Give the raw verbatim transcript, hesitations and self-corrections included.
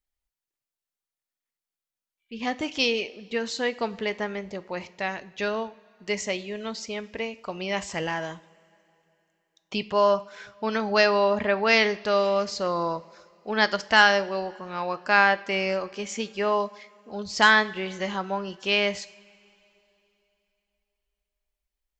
Fíjate que yo soy completamente opuesta. Yo desayuno siempre comida salada, tipo unos huevos revueltos o una tostada de huevo con aguacate o qué sé yo, un sándwich de jamón y queso.